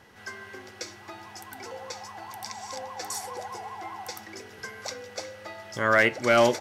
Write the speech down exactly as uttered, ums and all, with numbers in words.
Alright, well,